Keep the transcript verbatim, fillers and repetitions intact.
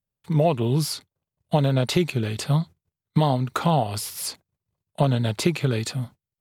models on an articulator, mount casts on an articulator.